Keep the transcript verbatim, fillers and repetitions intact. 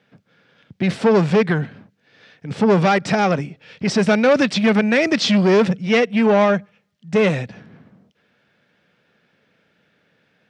Be full of vigor and full of vitality. He says, I know that you have a name that you live, yet you are dead.